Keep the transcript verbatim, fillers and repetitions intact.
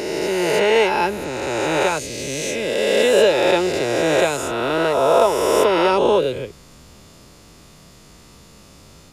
驾驶，将前座驾驶动动压迫的腿。